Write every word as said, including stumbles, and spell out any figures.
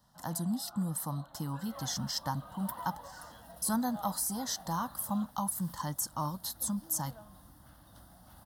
also nicht nur vom theoretischen Standpunkt ab, sondern auch sehr stark vom Aufenthaltsort zum Zeitpunkt.